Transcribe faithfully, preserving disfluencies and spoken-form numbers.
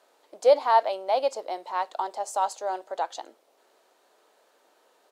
did have a negative impact on testosterone production.